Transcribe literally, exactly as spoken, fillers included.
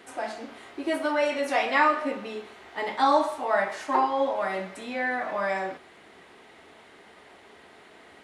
question, because the way it is right now, it could be an elf or a troll or a deer or a